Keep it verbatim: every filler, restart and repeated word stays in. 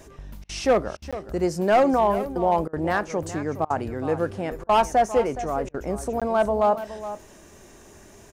Sugar that is no longer natural to your body. Your liver can't process it. It drives your insulin level up.